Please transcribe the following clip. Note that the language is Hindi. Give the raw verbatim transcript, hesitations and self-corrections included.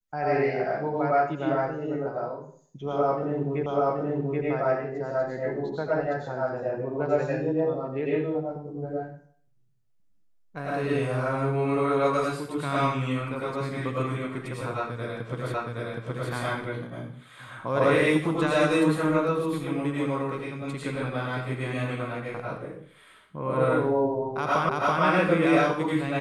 अरे यार वो बात की बात है, ये बताओ जो आपने मुर्गे मुर्गे पाले थे चार छह, तो उसका क्या हाल चाल है? मुर्गा सही है? तो हमें दे दो एक आध मुर्गा यार। अरे यार वो मुर्गा का बस कुछ काम नहीं है उनका, बस मेरी बकरियों के पीछे भागते रहते, परेशान रहते, परेशान करते हैं। और एक कुछ ज्यादा ही उछल रहा था तो उसकी मुंडी भी मरोड़ के एकदम चिकन बना के, बिरयानी बना के खा गए। और आप आप आना कभी, आपको भी